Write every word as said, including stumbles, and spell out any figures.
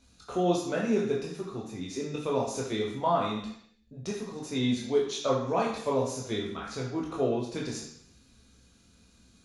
caused many of the difficulties in the philosophy of mind, difficulties which a right philosophy of matter would cause to dis-